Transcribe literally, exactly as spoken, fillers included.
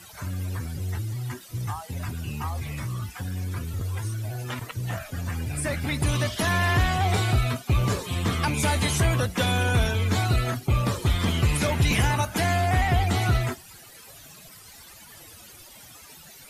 Take me to the top. I'm trying to shoot the dirt. So